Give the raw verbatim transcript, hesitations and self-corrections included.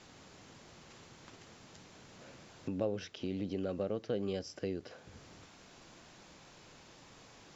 бабушки и люди наоборот не отстают.